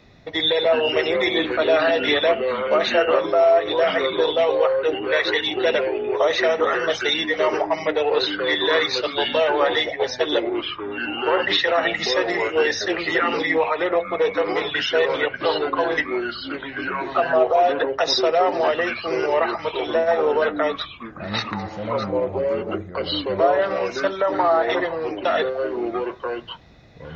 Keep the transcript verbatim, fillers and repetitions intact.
مضل له ومن يضلل فلا هادي له وأشهد أن لا إله إلا الله وحده لا شريك له وأشهد أن سيدنا محمد رسول الله صلى الله عليه وسلم رب اشرح لي صدري ويسر لي أمري واحلل عقدة من لساني يفقهوا قولي أما بعد السلام عليكم ورحمة الله وبركاته. bayan sallama irin